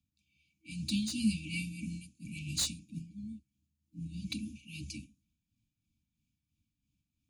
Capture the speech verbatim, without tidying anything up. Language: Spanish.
Entonces debería haber una correlación con uno u otro ratio.